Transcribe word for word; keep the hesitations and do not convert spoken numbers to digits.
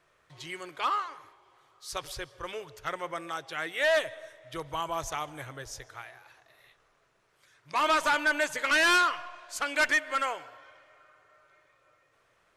जीवन का सबसे प्रमुख धर्म बनना चाहिए जो बाबा साहब ने हमें सिखाया है। बाबा साहब ने हमने सिखाया संगठित बनो,